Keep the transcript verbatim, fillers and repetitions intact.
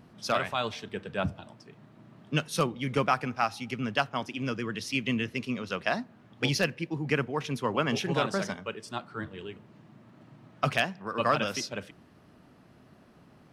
Sorry. Pedophiles should get the death penalty. No, so you'd go back in the past, you'd give them the death penalty even though they were deceived into thinking it was okay? But well, you said people who get abortions who are women well, shouldn't go to prison. Second, but it's not currently illegal. Okay, r- regardless. Pedophi- pedophi-